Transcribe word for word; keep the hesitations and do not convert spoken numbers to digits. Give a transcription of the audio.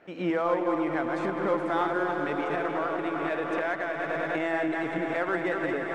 C E O when you have two co-founders, maybe head of marketing, head of tech, and if you ever get to the